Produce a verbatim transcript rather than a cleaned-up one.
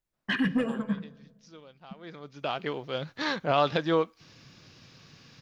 然后我有一天就去质问他为什么只打六分，然后他就